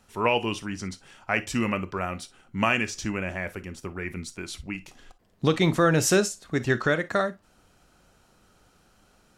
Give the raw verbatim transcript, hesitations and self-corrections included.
For all those reasons, I too am on the Browns, minus two and a half against the Ravens this week. Looking for an assist with your credit card?